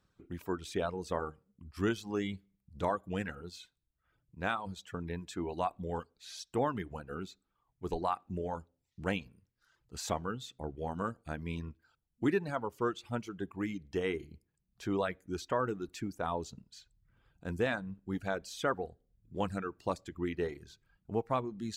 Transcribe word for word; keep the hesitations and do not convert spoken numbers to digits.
referred to Seattle as our drizzly, dark winters now has turned into a lot more stormy winters with a lot more rain. The summers are warmer. I mean, we didn't have our first one hundred degree day to like the start of the two thousands. And then we've had several one hundred plus degree days. And we'll probably be